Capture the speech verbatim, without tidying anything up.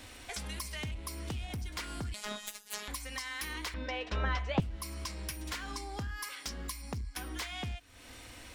Make my day.